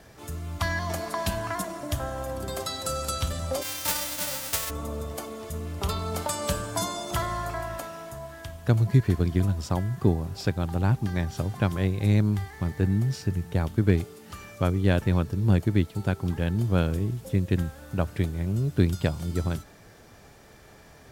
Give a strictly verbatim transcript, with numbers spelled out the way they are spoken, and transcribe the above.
Cảm ơn quý vị vẫn giữ làn sóng của Sài Gòn Đà Lạt một nghìn sáu trăm A M. Hoàng Tính xin được chào quý vị. Và bây giờ thì Hoàng Tính mời quý vị chúng ta cùng đến với chương trình đọc truyện ngắn tuyển chọn do Hoàng